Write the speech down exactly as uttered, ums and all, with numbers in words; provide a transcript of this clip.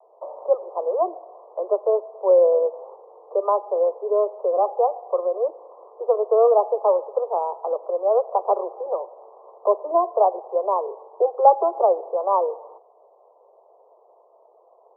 siempre sale bien. Entonces, pues, qué más que deciros que gracias por venir y sobre todo gracias a vosotros, a, a los premiados Casa Rufino. Cocina tradicional, un plato tradicional.